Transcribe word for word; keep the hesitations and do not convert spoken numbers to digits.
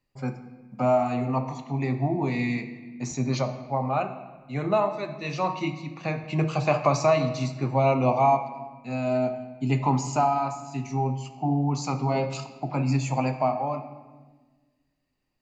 En fait, bah, il y en a pour tous les goûts et, et c'est déjà pas mal. Il y en a en fait des gens qui, qui, pré- qui ne préfèrent pas ça. Ils disent que voilà, le rap, euh, il est comme ça, c'est du old school, ça doit être focalisé sur les paroles.